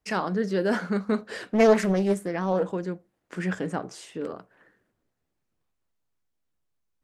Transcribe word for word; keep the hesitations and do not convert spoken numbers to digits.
上就觉得没有什么意思，然后以后就不是很想去了。